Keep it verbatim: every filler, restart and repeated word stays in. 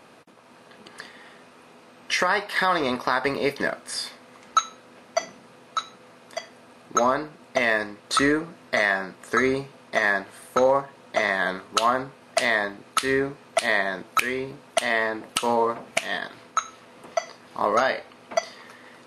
Try counting and clapping eighth notes. One and two and three and four and one and two and three and four and. Alright.